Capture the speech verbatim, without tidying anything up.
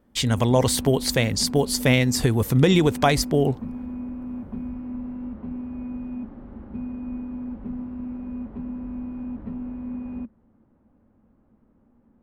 of a lot of sports fans, sports fans who were familiar with baseball.